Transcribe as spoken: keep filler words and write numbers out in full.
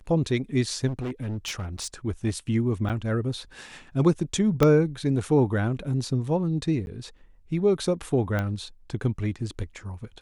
Ponting is simply entranced with this view of Mount Erebus, and with the two bergs in the foreground and some volunteers, he works up foregrounds to complete his picture of it.